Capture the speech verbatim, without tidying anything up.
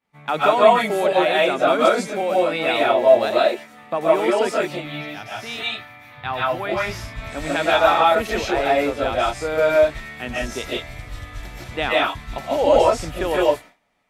Our going forward aids are most importantly our lower leg, but we also can use our seat, our voice, and we have our artificial aids of our spur and stick. Now, a horse can fill a